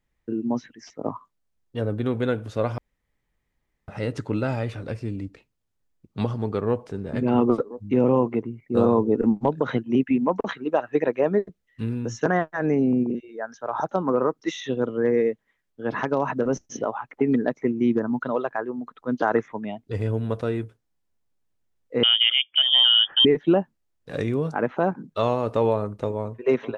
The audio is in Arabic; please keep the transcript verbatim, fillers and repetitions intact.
المصري الصراحة. يعني بيني وبينك بصراحة، حياتي كلها عايش على الأكل الليبي. مهما جربت إن آكل يا ب... مثلا. يا راجل يا آه. راجل، المطبخ الليبي المطبخ الليبي على فكرة جامد. أمم. بس أنا يعني يعني صراحة ما جربتش غير غير حاجة واحدة بس أو حاجتين من الأكل الليبي. أنا ممكن أقول لك عليهم، ممكن تكون أنت عارفهم يعني. إيه هم طيب؟ إيه، فليفلة. أيوه. عارفها؟ آه طبعا طبعا. فليفلة.